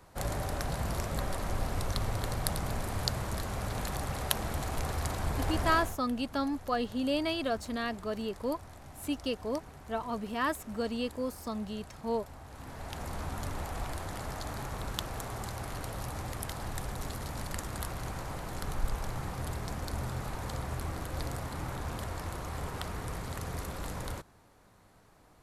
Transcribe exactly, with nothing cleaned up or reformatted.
गीता सङ्गीतम पहिले नै रचना गरिएको, सिकेको र अभ्यास गरिएको सङ्गीत हो।